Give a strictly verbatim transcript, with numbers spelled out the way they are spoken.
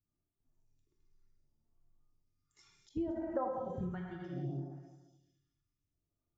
Чертовски симпатичный.